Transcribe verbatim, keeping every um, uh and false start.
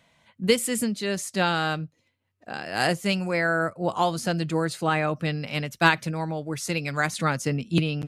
this isn't just um, a thing where well, all of a sudden the doors fly open and it's back to normal. We're sitting in restaurants and eating